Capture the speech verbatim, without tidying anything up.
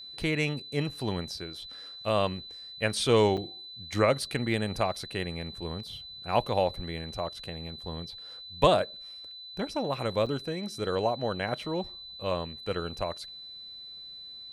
intoxicating influences. Um, and so drugs can be an intoxicating influence. Alcohol can be an intoxicating influence. But there's a lot of other things that are a lot more natural um, that are intoxicating.